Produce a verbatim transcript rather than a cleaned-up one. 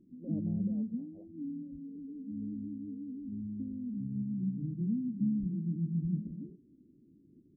ไม่เอามาไม่เอาขาว่ะ